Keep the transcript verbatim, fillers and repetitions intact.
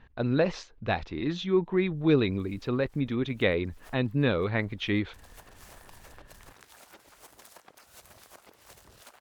Unless, that is, you agree willingly to let me do it again. And no handkerchief.